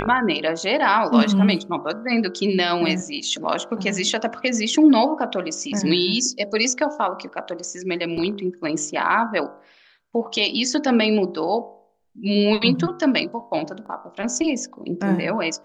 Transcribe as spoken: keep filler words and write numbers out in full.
De maneira geral, logicamente, uhum. não estou dizendo que não é. existe, lógico que existe, até porque existe um novo catolicismo, é. e isso, é por isso que eu falo que o catolicismo ele é muito influenciável, porque isso também mudou muito uhum. também por conta do Papa Francisco, entendeu? É, é isso